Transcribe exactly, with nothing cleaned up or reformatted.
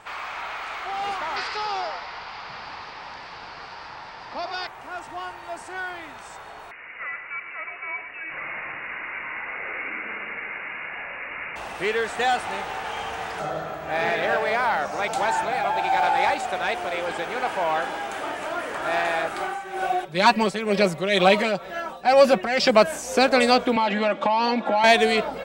Oh, score! Quebec has won the series. Peter Stastny. And here we are, Blake Wesley. I don't think he got on the ice tonight, but he was in uniform. And the atmosphere was just great. Like, uh, there was a pressure, but certainly not too much. We were calm, quiet. We